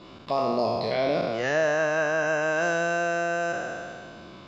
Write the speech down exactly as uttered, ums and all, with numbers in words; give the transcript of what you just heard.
قال الله تعالى: يا